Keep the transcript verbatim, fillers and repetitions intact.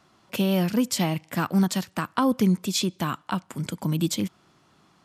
che ricerca una certa autenticità, appunto come dice il